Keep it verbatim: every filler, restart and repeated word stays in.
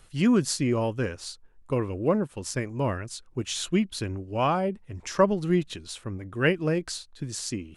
you would see all this, go to the wonderful Saint Lawrence, which sweeps in wide and troubled reaches from the Great Lakes to the sea.